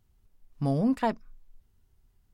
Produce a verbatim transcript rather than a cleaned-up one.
Morgengrim